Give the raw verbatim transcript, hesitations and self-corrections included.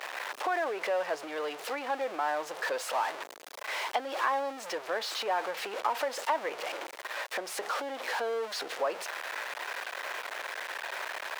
Puerto Rico has nearly three hundred miles of coastline, and the island's diverse geography offers everything from secluded coves with white